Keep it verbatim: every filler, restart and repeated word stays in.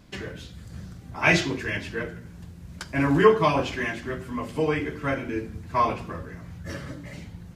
Trips, a high school transcript, and a real college transcript from a fully accredited college program.